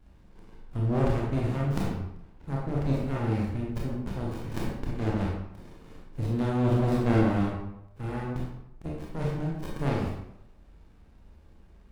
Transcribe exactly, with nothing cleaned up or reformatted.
And what have been happening? How could he know he's been put together? His nose was narrow, and big question, why?